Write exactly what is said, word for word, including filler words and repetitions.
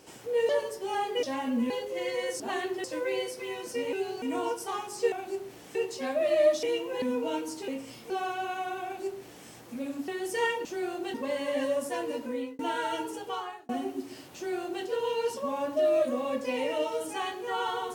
Newton's blended and his land histories, music, and old songs to to cherishing new ones to learn. Through Fizz and Truman, Wales, and the green lands of Ireland, troubadours wandered o'er dales and downs.